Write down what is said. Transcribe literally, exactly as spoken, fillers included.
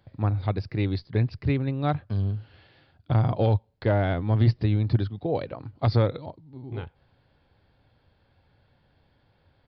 Man hade skrivit studentskrivningar mm. uh, och uh, man visste ju inte hur det skulle gå i dem. Alltså, Nej.